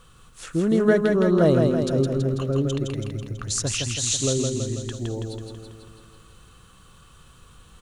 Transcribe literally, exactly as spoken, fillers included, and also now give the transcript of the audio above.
Through an irregular lane that opened and closed again, the procession slowly moved towards it.